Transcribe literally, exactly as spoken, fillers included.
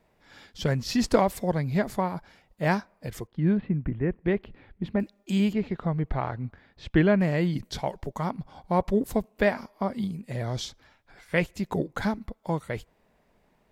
Så en sidste opfordring herfra er at få givet sin billet væk, hvis man ikke kan komme i parken. Spillerne er i et travlt program og har brug for hver og en af os. Rigtig god kamp og rigtig